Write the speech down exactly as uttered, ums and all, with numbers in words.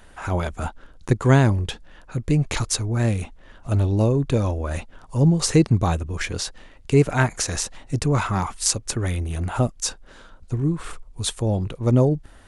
However, the ground had been cut away, and a low doorway, almost hidden by the bushes, gave access into a half-subterranean hut. The roof was formed of an old